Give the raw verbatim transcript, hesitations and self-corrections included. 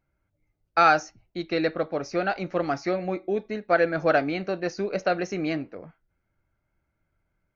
as y que le proporciona información muy útil para el mejoramiento de su establecimiento.